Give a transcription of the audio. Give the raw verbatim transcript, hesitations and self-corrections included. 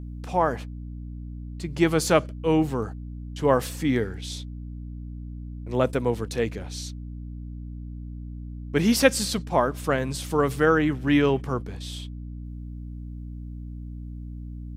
part to give us up over to our fears and let them overtake us. But he sets us apart, friends, for a very real purpose.